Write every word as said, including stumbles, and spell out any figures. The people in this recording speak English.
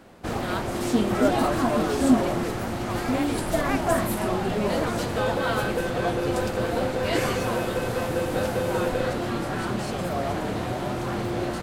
请不要靠近车门。Please stand back from the door.